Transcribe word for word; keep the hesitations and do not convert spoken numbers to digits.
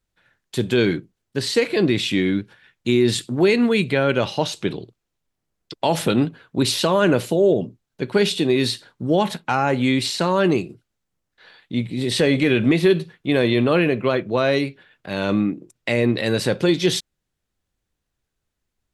to do. The second issue is when we go to hospital, often we sign a form. The question is, what are you signing? You, so you get admitted, you know, you're not in a great way, um, and, and they say, please just